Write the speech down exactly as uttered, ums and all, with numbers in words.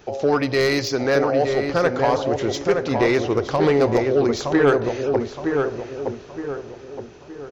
forty days, and then also Pentecost, which was fifty days with the coming of the Holy Spirit.